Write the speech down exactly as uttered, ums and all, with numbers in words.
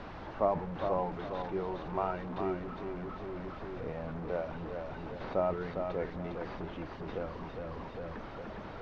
problem-solving skills, mine too, and uh, soldering techniques, as you can tell.